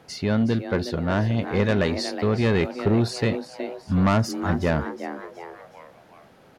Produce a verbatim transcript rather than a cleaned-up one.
La misión del personaje era la historia de Cruce más allá.